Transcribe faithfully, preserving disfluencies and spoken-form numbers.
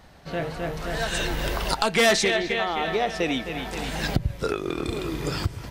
अगया शरीफ, अगया शरीफ